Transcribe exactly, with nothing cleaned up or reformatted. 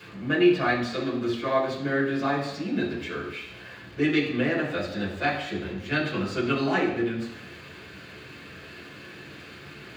Many times, some of the strongest marriages I've seen in the church, they make manifest an affection and gentleness, a delight that is